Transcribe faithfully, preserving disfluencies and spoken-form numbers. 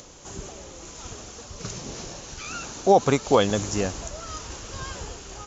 О, прикольно, где?